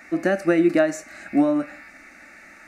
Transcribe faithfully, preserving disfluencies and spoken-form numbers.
That way you guys will